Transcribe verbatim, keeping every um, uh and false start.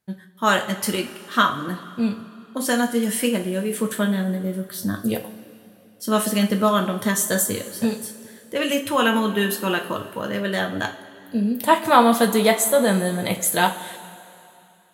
har en trygg hamn. Mm. Och sen att vi gör fel, det gör vi fortfarande även när vi är vuxna. Ja. Så varför ska inte barn, de testa sig ju. Så mm. det är väl ditt tålamod du ska hålla koll på, det är väl det enda. Mm. Tack mamma för att du gästade nu med en extra